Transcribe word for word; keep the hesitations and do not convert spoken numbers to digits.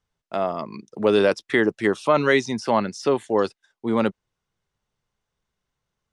um, whether that's peer-to-peer fundraising, so on and so forth. We want to